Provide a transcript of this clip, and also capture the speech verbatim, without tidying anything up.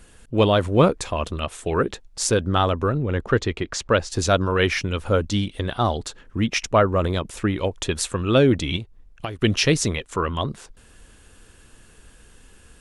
"Well, I've worked hard enough for it," said Malibran when a critic expressed his admiration of her D in alt, reached by running up three octaves from low D. "I've been chasing it for a month."